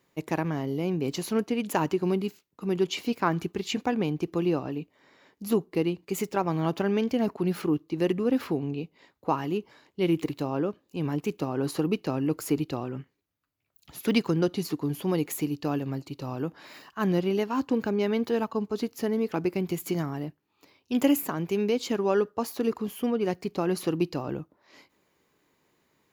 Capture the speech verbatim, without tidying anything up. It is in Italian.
Le caramelle, invece, sono utilizzati come, dif- come dolcificanti principalmente i polioli, zuccheri che si trovano naturalmente in alcuni frutti, verdure e funghi, quali l'eritritolo, il maltitolo, il sorbitolo, lo xilitolo. Studi condotti sul consumo di xilitolo e maltitolo hanno rilevato un cambiamento della composizione microbica intestinale. Interessante invece il ruolo opposto del consumo di lattitolo e sorbitolo.